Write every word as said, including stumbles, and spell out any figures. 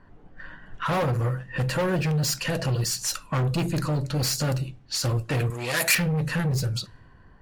However, heterogeneous catalysts are difficult to study, so their reaction mechanisms